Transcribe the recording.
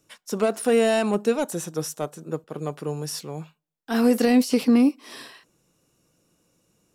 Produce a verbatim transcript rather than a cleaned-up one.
Co byla tvoje motivace se dostat do pornoprůmyslu? Ahoj, zdravím všechny.